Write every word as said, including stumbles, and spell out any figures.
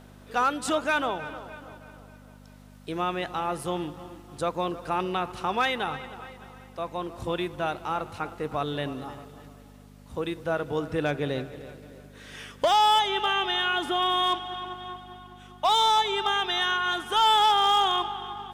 কাঁদছো কেন? ইমামে আজম যখন কান্না থামায় না তখন খরিদ্দার আর থাকতে পারলেন না। খরিদ্দার বলতে লাগলেন, ও ইমামে আজম, ও ইমামে আজম,